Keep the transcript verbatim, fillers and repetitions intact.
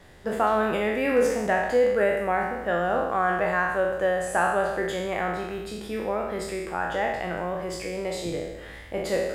The following interview was conducted with Martha Pillow on behalf of the Southwest Virginia L G B T Q Oral History Project and Oral History Initiative. It took